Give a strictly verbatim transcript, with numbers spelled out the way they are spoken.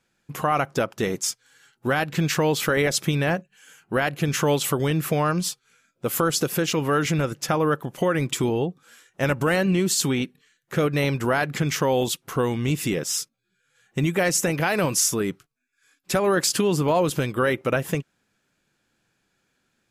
product updates. Rad controls for A S P dot net, Rad controls for WinForms, the first official version of the Telerik reporting tool, and a brand new suite codenamed Rad Controls Prometheus. And you guys think I don't sleep. Telerik's tools have always been great, but I think